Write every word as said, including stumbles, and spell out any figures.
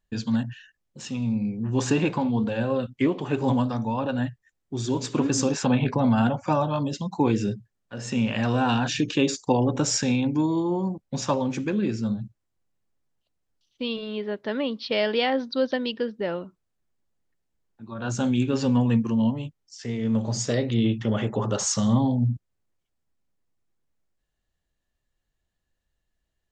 mesmo, né? Assim, você reclamou dela, eu tô reclamando agora, né? Os outros Uhum. professores também reclamaram, falaram a mesma coisa. Assim, ela acha que a escola tá sendo um salão de beleza, né? Sim, exatamente. Ela e as duas amigas dela. Agora, as amigas, eu não lembro o nome. Você não consegue ter uma recordação?